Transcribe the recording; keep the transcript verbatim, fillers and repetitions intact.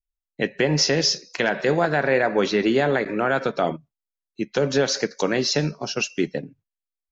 Et penses que la teua darrera bogeria la ignora tothom, i tots els que et coneixen ho sospiten.